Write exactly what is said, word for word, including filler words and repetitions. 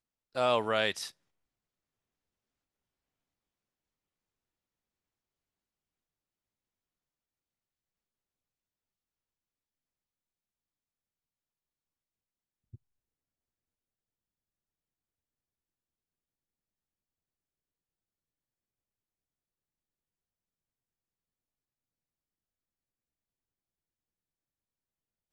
Oh, right.